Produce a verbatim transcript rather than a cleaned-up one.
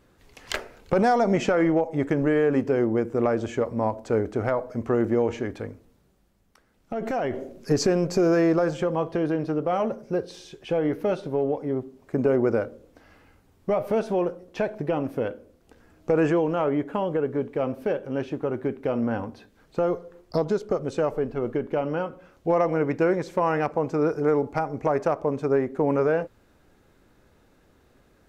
But now let me show you what you can really do with the LaserShot Mark two to help improve your shooting. Okay, it's into the LaserShot Mark two is into the barrel. Let's show you first of all what you can do with it. Right, first of all, check the gun fit. But as you all know, you can't get a good gun fit unless you've got a good gun mount. So I'll just put myself into a good gun mount. What I'm going to be doing is firing up onto the little pattern plate up onto the corner there.